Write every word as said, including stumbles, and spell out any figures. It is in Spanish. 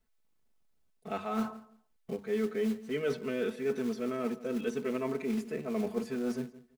Ajá. Ok, ok. Sí, me, me- fíjate, me suena ahorita el- ese primer nombre que dijiste. A lo mejor sí es ese.